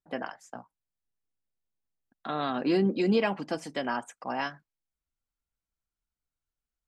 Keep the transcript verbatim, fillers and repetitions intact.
때 나왔어. 어, 윤, 윤이랑 붙었을 때 나왔을 거야.